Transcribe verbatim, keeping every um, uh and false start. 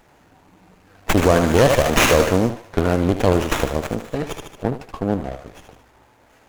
Zu seinen Lehrveranstaltungen gehören litauisches Verfassungsrecht und Kommunalrecht.